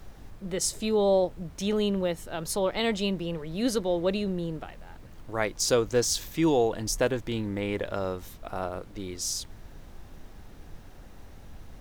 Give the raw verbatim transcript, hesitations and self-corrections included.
this fuel dealing with um, solar energy and being reusable. What do you mean by that? Right. So this fuel, instead of being made of uh, these